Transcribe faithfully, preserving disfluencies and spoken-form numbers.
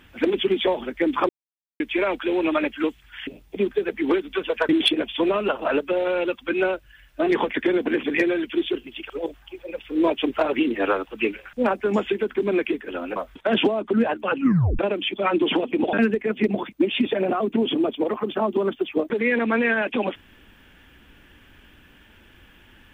אז אין solution אחרת, כן, تيران كلونا معنا فلوس دي ثلاثه بيوات وثلاثه تاع ماشي نفسنا على بالك بنا راني قلت لك انا بالنسبه لي انا الفلوس اللي تجيك كيف نفس الماتش نتاع غيني راه قديم حتى المصريات كملنا كيك لا اشوا كل واحد بعد ترى مشي عنده شوا في مخ انا كان في مخي ماشي انا نعاودوش الماتش نروح نعاود ولا نفس الشوا انا معناها